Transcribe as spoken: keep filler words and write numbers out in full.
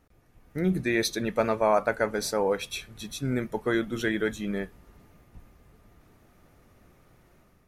"Nigdy jeszcze nie panowała taka wesołość w dziecinnym pokoju dużej rodziny."